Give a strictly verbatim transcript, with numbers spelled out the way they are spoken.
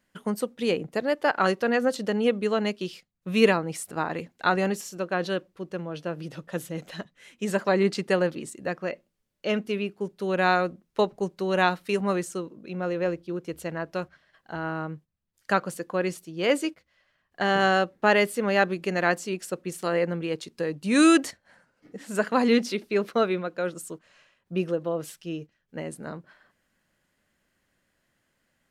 vrhuncu prije interneta, ali to ne znači da nije bilo nekih viralnih stvari, ali oni su se događali putem možda videokazeta i zahvaljujući televiziji. Dakle, em te ve kultura, pop kultura, filmovi su imali veliki utjecaj na to um, kako se koristi jezik. Uh, pa recimo ja bih generaciju X opisala jednom riječi, to je dude, zahvaljujući filmovima kao što su Big Lebowski, ne znam,